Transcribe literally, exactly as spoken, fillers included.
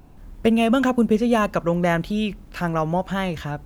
เป็นไงบ้างครับคุณพิชยากับโรงแรมที่ทางเรามอบให้ครับ